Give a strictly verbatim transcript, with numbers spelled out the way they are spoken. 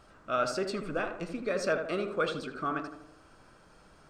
Uh, stay tuned for that. If you guys have any questions or comments,